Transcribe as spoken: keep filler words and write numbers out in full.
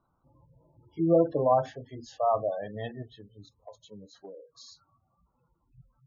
He wrote the life of his father and edited his posthumous works.